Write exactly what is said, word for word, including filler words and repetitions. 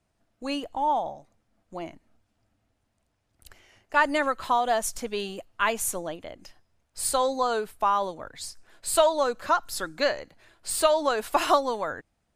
We all win. God never called us to be isolated, solo followers. Solo cups are good. Solo followers